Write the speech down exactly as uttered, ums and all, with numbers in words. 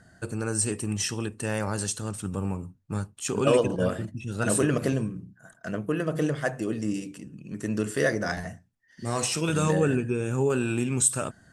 لكن انا زهقت من الشغل بتاعي وعايز اشتغل في البرمجه. ما لا تقول لي كده، والله، كنت شغال انا كل ما فين؟ اكلم انا كل ما اكلم حد يقول لي كلمتين دول فيا يا جدعان. ما هو الشغل ده هو ال- اللي هو اللي ليه المستقبل.